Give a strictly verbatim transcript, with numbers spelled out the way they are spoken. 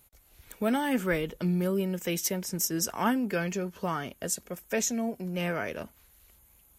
When I have read a million of these sentences, I'm going to apply as a professional narrator.